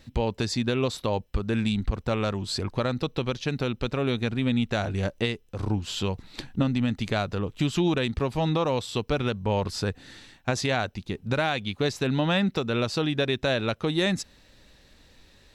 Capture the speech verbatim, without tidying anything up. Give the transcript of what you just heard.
ipotesi dello stop dell'import alla Russia. Il quarantotto per cento del petrolio che arriva in Italia è russo, non dimenticatelo. Chiusura in profondo rosso per le borse asiatiche. Draghi, questo è il momento della solidarietà e l'accoglienza.